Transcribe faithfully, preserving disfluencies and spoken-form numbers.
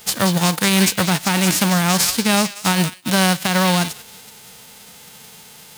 or Walgreens or by finding somewhere else to go on the federal website.